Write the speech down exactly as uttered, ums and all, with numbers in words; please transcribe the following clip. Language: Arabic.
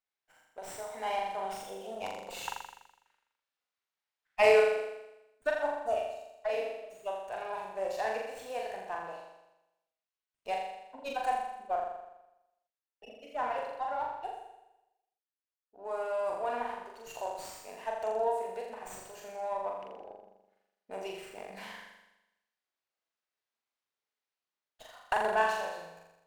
بس احنا يعني كمصريين يعني مش ايوه بس انا ما بحبهاش. ايوه بالظبط انا ما بحبهاش، انا جدتي هي اللي كانت عاملاها، يعني عمري ما كانت بره. جدتي عملته مره واحده و... وانا ما حبيتهوش خالص، يعني حتى وهو في البيت ما حسيتوش ان هو برضه نظيف يعني. انا بعشق الرنجة.